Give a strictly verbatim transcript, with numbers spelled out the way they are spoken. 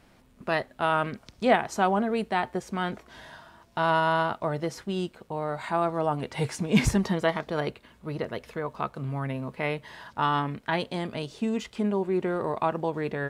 But um, yeah, so I want to read that this month uh, or this week or however long it takes me. Sometimes I have to like read at like three o'clock in the morning. Okay. Um, I am a huge Kindle reader or Audible reader.